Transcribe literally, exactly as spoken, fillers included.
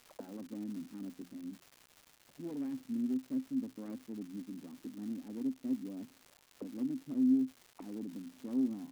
all of them and how much you're paying. If you would have asked me this question before I started using Rocket Money, I would have said yes, but let me tell you, I would have been so wrong.